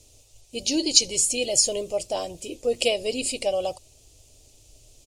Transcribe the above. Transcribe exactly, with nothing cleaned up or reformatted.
I giudici di stile sono importanti poiché verificano la